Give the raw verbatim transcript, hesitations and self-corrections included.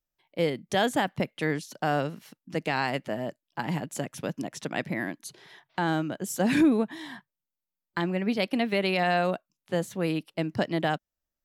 It does have pictures of the guy that I had sex with next to my parents. Um, so I'm going to be taking a video this week and putting it up